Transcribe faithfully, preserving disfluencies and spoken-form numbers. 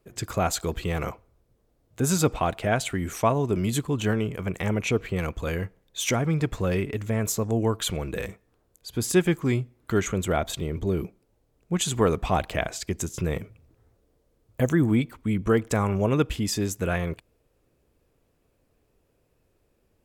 to classical piano. This is a podcast where you follow the musical journey of an amateur piano player striving to play advanced level works one day, specifically Gershwin's Rhapsody in Blue, which is where the podcast gets its name. Every week, we break down one of the pieces that I encounter.